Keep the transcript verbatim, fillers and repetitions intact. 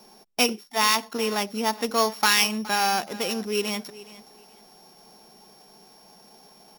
Exactly. Like you have to go find the the ingredients.